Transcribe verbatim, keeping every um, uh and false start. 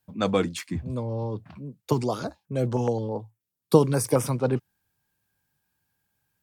na balíčky? No, tohle, nebo to dneska jsem tady